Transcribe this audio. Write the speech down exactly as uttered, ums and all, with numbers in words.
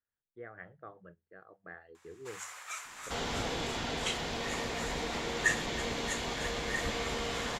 giao hẳn con mình cho ông bà giữ luôn.